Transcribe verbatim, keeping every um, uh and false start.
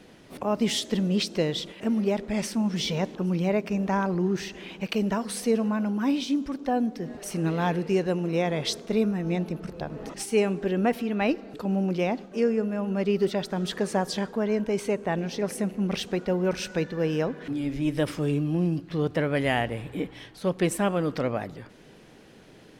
Ódios extremistas. A mulher parece um objeto. A mulher é quem dá à luz, é quem dá ao ser humano mais importante. Assinalar o Dia da Mulher é extremamente importante. Sempre me afirmei como mulher. Eu e o meu marido já estamos casados já há quarenta e sete anos. Ele sempre me respeitou, eu respeito a ele. Minha vida foi muito a trabalhar. Só pensava no trabalho.